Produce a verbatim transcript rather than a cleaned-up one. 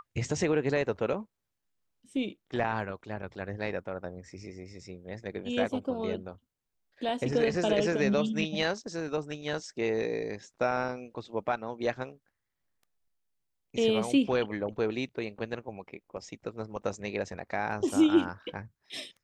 ¿Estás seguro que es la de Totoro? Sí, Claro, claro, claro, es la de Totoro también. Sí, sí, sí, sí, sí. ¿Ves? Me, me y estaba ese es como confundiendo. Ese clásico es, de ese es, para ver ese es de con dos niños. niñas, ese es de dos niñas que están con su papá, ¿no? Viajan y se Eh, van a un sí, pueblo, a un pueblito y encuentran como que cositas, unas motas negras en la casa. sí, Ajá.